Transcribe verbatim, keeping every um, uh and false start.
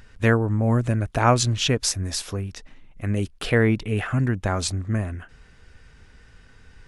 There were more than a thousand ships in this fleet, and they carried a hundred thousand men.